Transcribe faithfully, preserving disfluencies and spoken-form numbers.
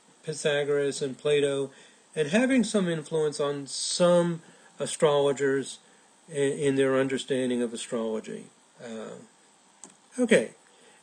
Pythagoras and Plato, and having some influence on some astrologers in their understanding of astrology. Uh, okay.